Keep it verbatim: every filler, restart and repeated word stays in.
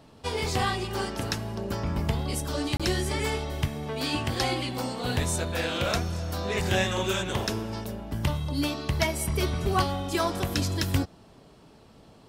Les jarnicotes, les scrogneuses et les migraines, les bourreux, les saperlottes, les graines en donnant, les pestes et poids, diantres, fiches très fous.